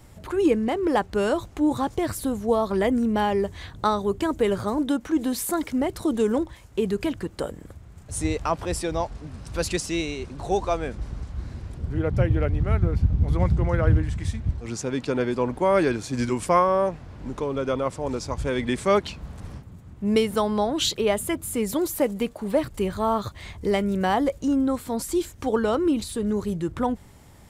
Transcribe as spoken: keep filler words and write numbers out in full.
Pluie et même la peur pour apercevoir l'animal, un requin pèlerin de plus de cinq mètres de long et de quelques tonnes. C'est impressionnant parce que c'est gros quand même. Vu la taille de l'animal, on se demande comment il est arrivé jusqu'ici. Je savais qu'il y en avait dans le coin, il y a aussi des dauphins. Quand la dernière fois on a surfé avec des phoques. Mais en Manche et à cette saison, cette découverte est rare. L'animal, inoffensif pour l'homme, il se nourrit de plancton.